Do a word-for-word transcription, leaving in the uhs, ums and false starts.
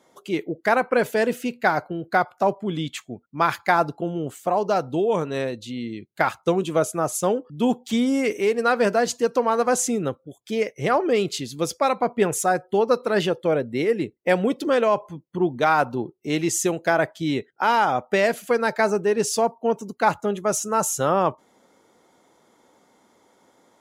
Porque o cara prefere ficar com um capital político marcado como um fraudador, né, de cartão de vacinação do que ele, na verdade, ter tomado a vacina. Porque, realmente, se você parar para pensar toda a trajetória dele, é muito melhor pro gado ele ser um cara que, ah, a P F foi na casa dele só por conta do cartão de vacinação.